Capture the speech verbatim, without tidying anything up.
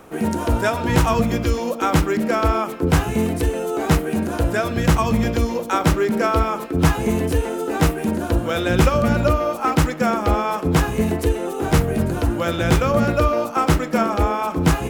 Africa. Tell me how you do, Africa. How you do, Africa. Tell me how you do, Africa. How you do, Africa. Well, hello, hello, Africa. How you do, Africa. Well, hello, hello, Africa.